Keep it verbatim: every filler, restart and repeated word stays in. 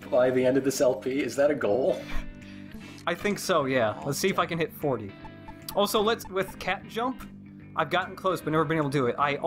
by the end of this L P? Is that a goal? I think so, yeah. Let's see if I can hit forty. Also, let's with cat jump, I've gotten close but never been able to do it. I